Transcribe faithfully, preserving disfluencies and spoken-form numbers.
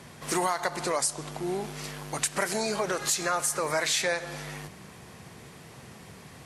Druhá kapitola Skutků od prvního do třináctého verše